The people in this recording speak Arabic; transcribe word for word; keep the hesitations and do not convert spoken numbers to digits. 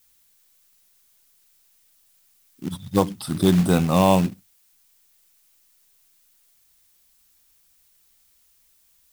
بالظبط جدا اه.